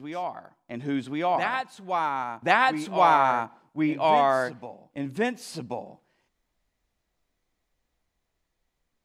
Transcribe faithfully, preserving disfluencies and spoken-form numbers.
we are. And whose we are. That's why That's we why are we invincible. are invincible.